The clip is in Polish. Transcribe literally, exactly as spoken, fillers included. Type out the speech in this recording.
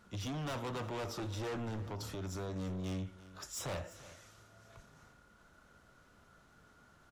Zimna woda była codziennym potwierdzeniem jej chcę.